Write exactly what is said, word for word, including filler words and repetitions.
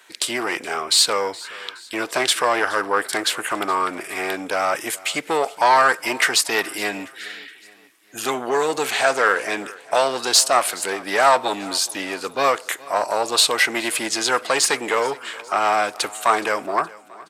key right now. So, you know, thanks for all your hard work. Thanks for coming on. And uh, if people are interested in the world of Heather and all of this stuff, the, the albums, the the book, all, all the social media feeds, is there a place they can go uh, to find out more?